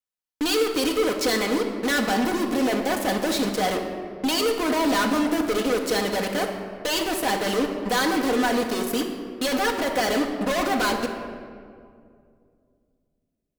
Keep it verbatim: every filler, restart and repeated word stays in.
నేను తిరిగి వచ్చానని నా బంధుమిత్రులంతా సంతోషించారు. నేను కూడా లాభంతో తిరిగి వచ్చాను గనక పేద సాధలు దాన ధర్మాలు చేసి యథాప్రకారం భోగభాగ్య